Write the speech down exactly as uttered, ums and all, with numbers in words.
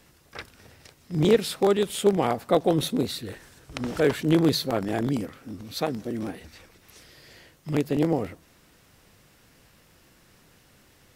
Мир сходит с ума. В каком смысле? Ну, конечно, не мы с вами, а мир. Ну, сами понимаете. Мы это не можем.